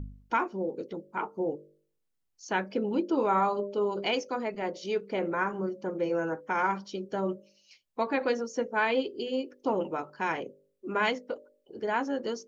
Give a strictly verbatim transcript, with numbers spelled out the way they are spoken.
pavor, eu tenho pavor. Sabe que é muito alto, é escorregadio, porque é mármore também lá na parte, então qualquer coisa você vai e tomba, cai. Mas, graças a Deus,